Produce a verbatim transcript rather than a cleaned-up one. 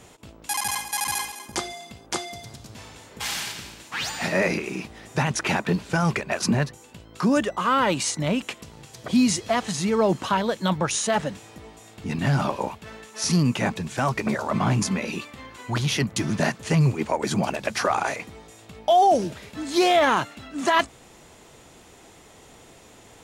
Hey, that's Captain Falcon, isn't it? Good eye, Snake. He's F-Zero pilot number seven. You know, seeing Captain Falcon here reminds me, we should do that thing we've always wanted to try. Oh, yeah! That